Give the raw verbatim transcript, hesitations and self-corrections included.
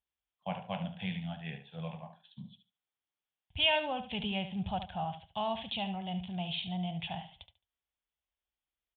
quite a, quite an appealing idea to a lot of our customers. P I World videos and podcasts are for general information and interest.